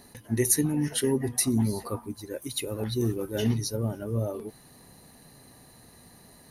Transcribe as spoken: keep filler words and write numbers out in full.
ndetse n'umuco wo gutinyuka kugira icyo ababyeyi baganiriza abana babo